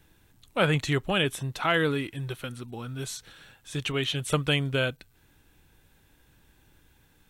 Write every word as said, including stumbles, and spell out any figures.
Well, I think to your point, it's entirely indefensible in this situation. It's something that